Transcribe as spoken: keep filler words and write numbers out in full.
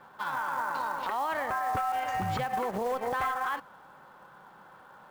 और जब होता